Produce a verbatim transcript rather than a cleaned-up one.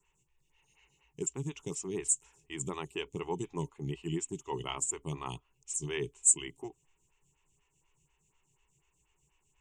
Estetička svijest, izdanak je prvobitnog nihilističkog rascepa na svet sliku,